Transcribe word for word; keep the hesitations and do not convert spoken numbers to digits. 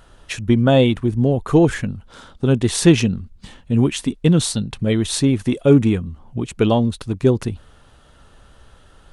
should be made with more caution than a decision in which the innocent may receive the odium which belongs to the guilty.